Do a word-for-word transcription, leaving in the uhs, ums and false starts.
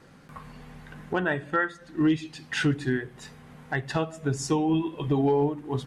When I first reached through to it, I thought the soul of the world was